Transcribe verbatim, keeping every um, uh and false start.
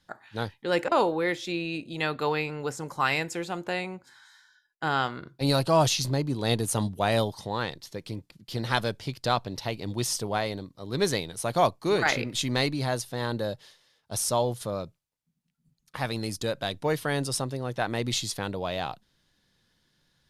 No. You're like, oh, where's she, you know, going with some clients or something? Um, and you're like, oh, she's maybe landed some whale client that can can have her picked up and take and whisked away in a, a limousine. It's like, oh, good. Right. She, she maybe has found a, a solve for having these dirtbag boyfriends or something like that. Maybe she's found a way out.